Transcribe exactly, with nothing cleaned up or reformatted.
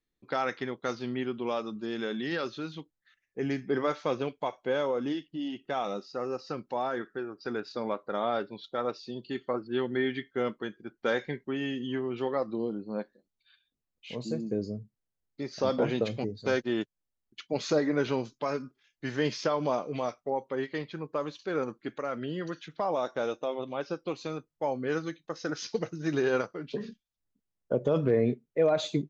o cara que nem o Casemiro do lado dele ali, às vezes o- ele, ele vai fazer um papel ali que, cara, César Sampaio fez a seleção lá atrás, uns caras assim que faziam o meio de campo entre o técnico e, e os jogadores, né? Acho Com que, certeza. quem É sabe a gente importante isso. consegue, a gente consegue, né, João, pa- vivenciar uma, uma Copa aí que a gente não estava esperando, porque para mim, eu vou te falar, cara, eu estava mais torcendo para o Palmeiras do que para a seleção brasileira hoje. Eu também. Eu acho que